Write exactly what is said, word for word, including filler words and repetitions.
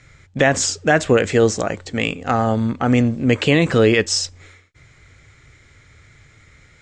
That's that's what it feels like to me. Um, I mean, mechanically, it's